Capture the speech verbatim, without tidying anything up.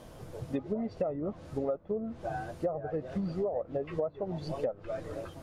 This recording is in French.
Des bruits mystérieux dont la tôle garderait toujours la vibration musicale.